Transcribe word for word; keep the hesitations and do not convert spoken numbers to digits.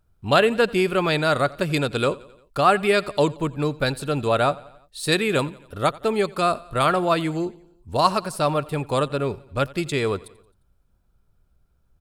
మరింత తీవ్రమైన రక్తహీనతలో కార్డియాక్ అవుట్పుట్ను పెంచడం ద్వారా శరీరం రక్తం యొక్క ప్రాణవాయువు వాహక సామర్థ్యం కొరతను భర్తీ చేయవచ్చు.